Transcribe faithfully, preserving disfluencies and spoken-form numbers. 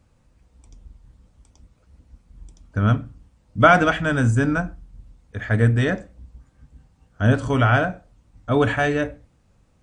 تمام. بعد ما احنا نزلنا الحاجات ديت هندخل على اول حاجة